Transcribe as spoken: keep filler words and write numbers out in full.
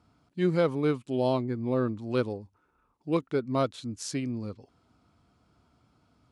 You have lived long and learned little, looked at much and seen little.